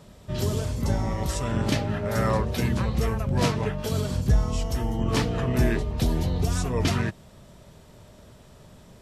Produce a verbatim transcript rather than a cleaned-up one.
You know what I'm saying? Al D, my little brother. Screwed up click. What's up, nigga?